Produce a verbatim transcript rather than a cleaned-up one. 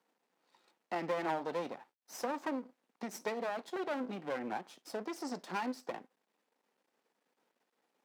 and then all the data. So from this data, I actually don't need very much. So this is a timestamp.